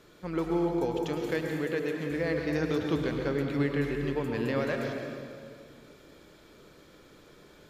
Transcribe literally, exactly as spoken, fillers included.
हम लोगों को कॉस्ट्यूम्स का इंक्यूबेटर देखने मिलेगा एंड इधर दोस्तों गन का भी इंक्यूबेटर देखने को मिलने वाला है।